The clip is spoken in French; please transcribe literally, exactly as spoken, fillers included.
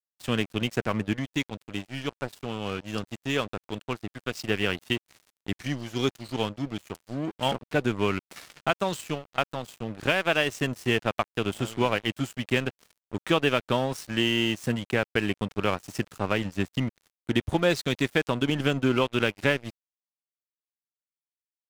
électronique, ça permet de lutter contre les usurpations d'identité. En cas de contrôle, c'est plus facile à vérifier. Et puis, vous aurez toujours un double sur vous en cas de vol. Attention, attention, grève à la S N C F à partir de ce soir et tout ce week-end. Au cœur des vacances, les syndicats appellent les contrôleurs à cesser le travail. Ils estiment que les promesses qui ont été faites en deux mille vingt-deux lors de la grève